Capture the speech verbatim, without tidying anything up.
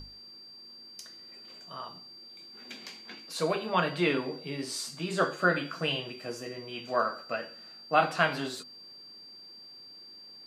Um, so what you want to do is, these are pretty clean because they didn't need work, but a lot of times there's